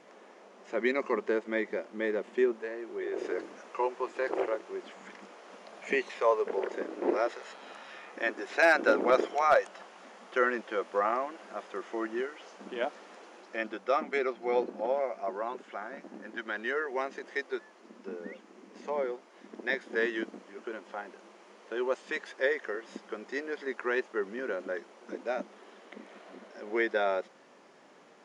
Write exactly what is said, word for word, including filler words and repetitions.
Sabino Cortez make a, made a field day with a compost extract which fish solubles in molasses, and the sand that was white turned into a brown after four years. Yeah. And the dung beetles were all around flying, and the manure, once it hit the, the soil, next day you, you couldn't find it. So it was six acres, continuously grazed Bermuda like, like that, with a